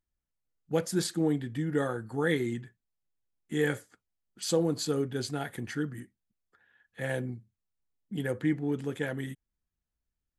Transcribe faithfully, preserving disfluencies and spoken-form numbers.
what's this going to do to our grade if so-and-so does not contribute? And, you know, people would look at me,